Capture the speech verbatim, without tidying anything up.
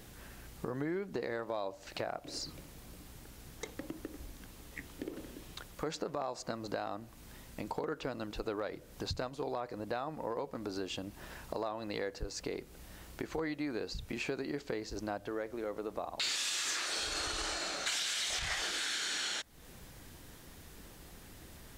Remove the air valve caps. Push the valve stems down and quarter turn them to the right. The stems will lock in the down or open position, allowing the air to escape. Before you do this, be sure that your face is not directly over the valve.